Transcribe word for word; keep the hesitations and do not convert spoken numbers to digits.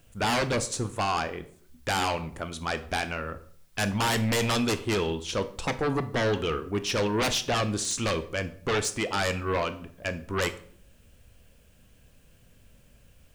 Thou dost survive, down comes my banner, and my men on the hill shall topple the boulder, which shall rush down the slope and burst the iron rod and break